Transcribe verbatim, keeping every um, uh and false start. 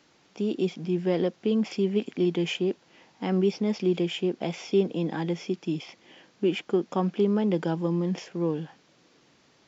T is developing civic leadership and business leadership as seen in other cities, which could complement the government's role.